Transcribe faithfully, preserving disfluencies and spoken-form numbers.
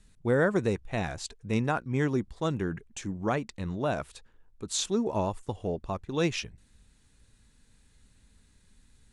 Wherever they passed, they not merely plundered to right and left, but slew off the whole population.